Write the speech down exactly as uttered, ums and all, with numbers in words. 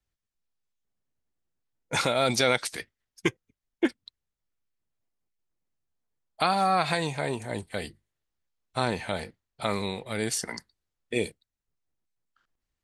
あーじゃなくて。ああ、はいはいはいはい。はいはい。あの、あれですよね。ええ。